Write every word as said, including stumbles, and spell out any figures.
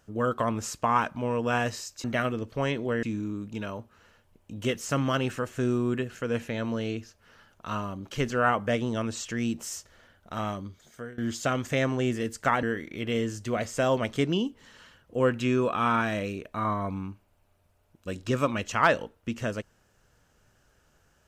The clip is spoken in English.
work on the spot, more or less, down to the point where you, you know, get some money for food for their families. Um, kids are out begging on the streets. Um, for some families, it's got, it is, do I sell my kidney or do I, um, like give up my child? Because I